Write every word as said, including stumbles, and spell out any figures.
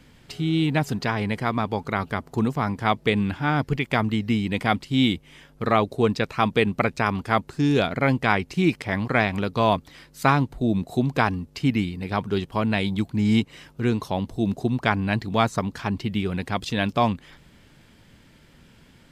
ที่น่าสนใจนะครับมาบอกกล่าวกับคุณผู้ฟังครับเป็นห้าพฤติกรรมดีๆนะครับที่เราควรจะทำเป็นประจำครับเพื่อร่างกายที่แข็งแรงแล้วก็สร้างภูมิคุ้มกันที่ดีนะครับโดยเฉพาะในยุคนี้เรื่องของภูมิคุ้มกันนั้นถือว่าสำคัญทีเดียวนะครับฉะนั้นต้อง